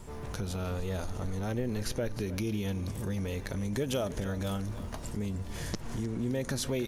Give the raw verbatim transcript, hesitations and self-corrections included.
Cause uh, yeah, I mean, I didn't expect the Gideon remake. I mean, good job, Paragon. I mean, you you make us wait